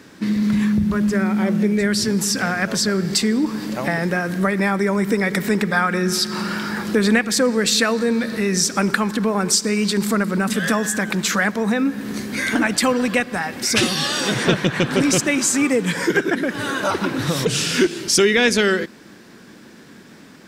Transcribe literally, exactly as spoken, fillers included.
But uh, I've been there since uh, episode two, and uh, right now the only thing I can think about is there's an episode where Sheldon is uncomfortable on stage in front of enough adults that can trample him, and I totally get that, so please stay seated. So you guys are